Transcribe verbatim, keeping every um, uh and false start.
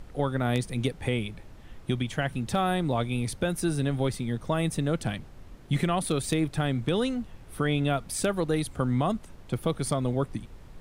organized, and get paid. You'll be tracking time, logging expenses, and invoicing your clients in no time. You can also save time billing, freeing up several days per month to focus on the work that